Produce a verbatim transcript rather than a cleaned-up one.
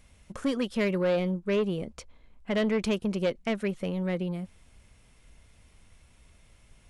completely carried away and radiant, had undertaken to get everything in readiness.